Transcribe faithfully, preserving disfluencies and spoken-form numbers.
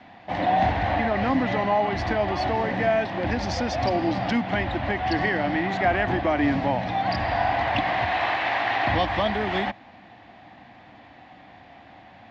You know, numbers don't always tell the story, guys, but his assist totals do paint the picture here. I mean, he's got everybody involved. Well, Thunder lead.